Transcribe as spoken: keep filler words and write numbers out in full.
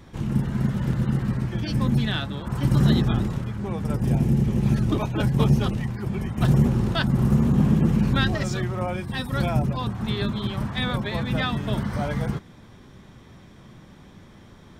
Che hai combinato? Che cosa hai fatto? Piccolo trapianto, ma una cosa piccolina. Ma adesso devi provare hai provato. Oddio mio, e eh, vabbè, vediamo un po'.